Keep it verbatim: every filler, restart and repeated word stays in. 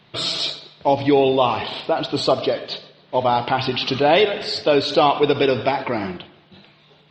of your life. That's the subject of our passage today. Let's though start with a bit of background.